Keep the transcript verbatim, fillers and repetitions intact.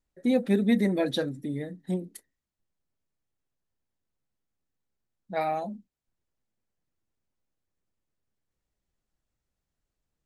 है फिर भी दिन भर चलती है। हाँ।